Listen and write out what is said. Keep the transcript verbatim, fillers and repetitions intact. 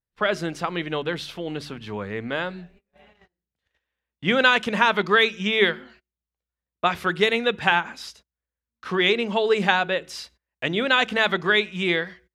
presence, how many of you know there's fullness of joy? Amen? You and I can have a great year by forgetting the past, creating holy habits, and you and I can have a great year